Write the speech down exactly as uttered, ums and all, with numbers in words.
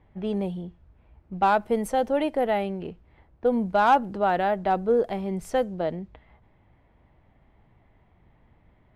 दी नहीं, बाप हिंसा थोड़ी कराएंगे। तुम बाप द्वारा डबल अहिंसक बन